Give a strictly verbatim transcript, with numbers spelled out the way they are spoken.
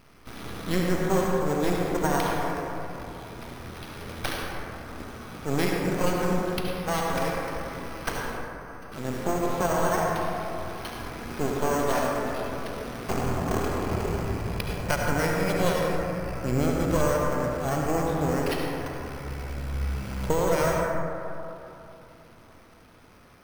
Remove the bar from its onboard storage. Pull it out.